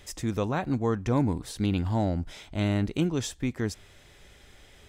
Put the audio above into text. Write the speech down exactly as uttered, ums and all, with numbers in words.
to the Latin word domus, meaning home, and English speakers